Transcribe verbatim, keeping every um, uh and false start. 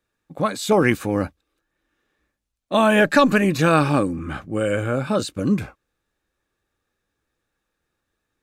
quite sorry for her. I accompanied her home, where her husband